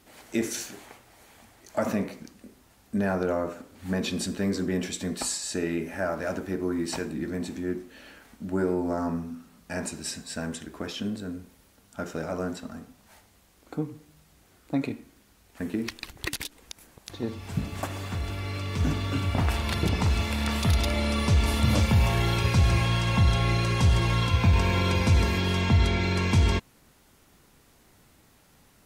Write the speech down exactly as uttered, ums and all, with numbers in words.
if I think now that I've mentioned some things, it'll be interesting to see how the other people you said that you've interviewed will um, answer the same sort of questions, and hopefully I learn something. Cool. Thank you. Thank you. Cheers.